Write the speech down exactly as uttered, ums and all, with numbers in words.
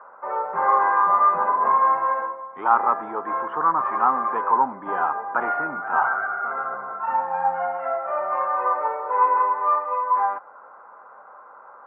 La Radiodifusora Nacional de Colombia presenta